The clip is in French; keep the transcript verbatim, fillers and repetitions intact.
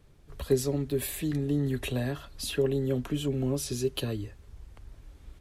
Présente de fines lignes claires, surlignant plus ou moins ses écailles.